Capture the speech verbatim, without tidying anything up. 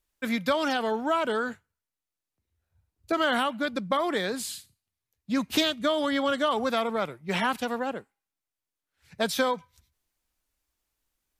If you don't have a rudder, no matter how good the boat is, you can't go where you want to go without a rudder. You have to have a rudder. And so